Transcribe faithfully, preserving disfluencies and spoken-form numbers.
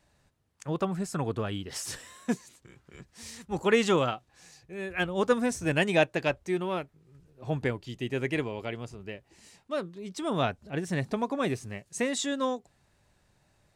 オータムフェストのことはいいですもうこれ以上は、えー、あのオータムフェストで何があったかっていうのは本編を聞いていただければ分かりますので、まあ一番はあれですね、苫小牧ですね。先週の